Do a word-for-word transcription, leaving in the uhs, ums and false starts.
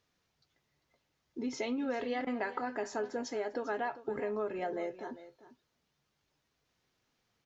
Diseinu berriaren gakoak azaltzen saiatu gara hurrengo orrialdeetan.